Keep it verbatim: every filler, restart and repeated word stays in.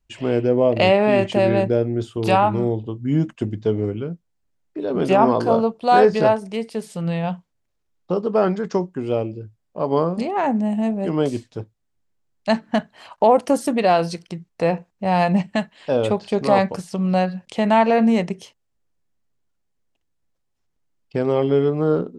Çalışmaya devam etti. Evet, İçi evet. birden mi soğudu, ne Cam oldu? Büyüktü bir de böyle. Bilemedim cam valla. kalıplar Neyse. biraz geç ısınıyor. Tadı bence çok güzeldi. Ama Yani güme evet. gitti. Ortası birazcık gitti. Yani çok Evet, ne çöken yapalım? kısımlar. Kenarlarını yedik. Kenarlarını